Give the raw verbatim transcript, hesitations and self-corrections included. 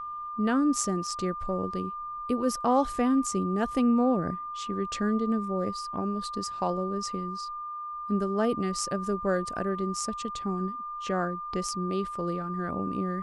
"Nonsense, dear Poldie. It was all fancy, nothing more," she returned in a voice almost as hollow as his, and the lightness of the words uttered in such a tone jarred dismayfully on her own ear.